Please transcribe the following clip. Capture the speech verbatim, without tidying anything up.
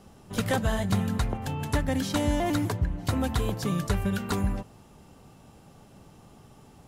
kika bani ta karshe kuma ke ce ta farko.